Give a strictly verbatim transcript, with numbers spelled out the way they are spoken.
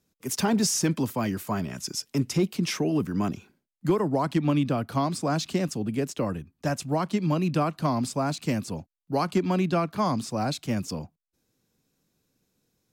It's time to simplify your finances and take control of your money. Go to rocketmoney.com slash cancel to get started. That's rocketmoney.com slash cancel. rocketmoney.com slash cancel.